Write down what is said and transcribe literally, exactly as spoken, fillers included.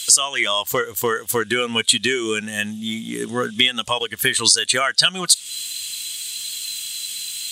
us all of y'all for, for, for doing what you do and, and you, being the public officials that you are. Tell me what's